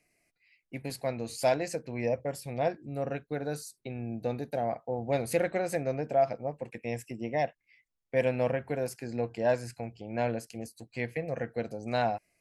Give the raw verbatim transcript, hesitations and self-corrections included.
Y pues cuando sales a tu vida personal, no recuerdas en dónde trabajas, o bueno, sí recuerdas en dónde trabajas, ¿no? Porque tienes que llegar, pero no recuerdas qué es lo que haces, con quién hablas, quién es tu jefe, no recuerdas nada.